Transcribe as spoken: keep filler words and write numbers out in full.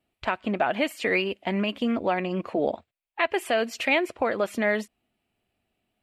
talking about history and making learning cool. Episodes transport listeners